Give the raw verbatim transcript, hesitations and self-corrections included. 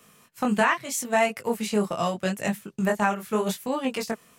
Vandaag is de wijk officieel geopend en wethouder Floris Voorink is daar